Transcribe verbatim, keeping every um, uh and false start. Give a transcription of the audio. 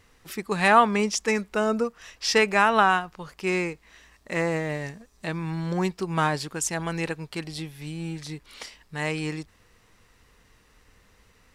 Eu fico realmente tentando chegar lá, porque é, é muito mágico, assim, a maneira com que ele divide, né? E ele